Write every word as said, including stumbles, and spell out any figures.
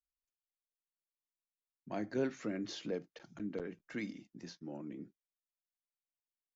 My girlfriend slept under a tree this morning.